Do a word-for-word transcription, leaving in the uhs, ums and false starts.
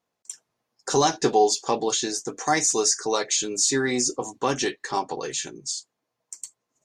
Collectables publishes the Priceless Collection series of budget compilations.